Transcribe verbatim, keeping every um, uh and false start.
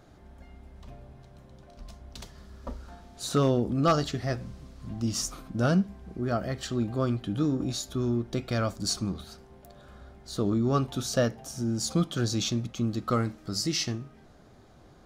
So now that you have this done, we are actually going to do is to take care of the smooth. So we want to set the smooth transition between the current position